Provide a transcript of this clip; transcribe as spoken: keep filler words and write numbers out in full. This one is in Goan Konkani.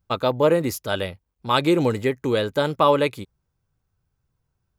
म्हाका बरें दिसतालें मागीर म्हणजे टुवॅल्तान पावलें की.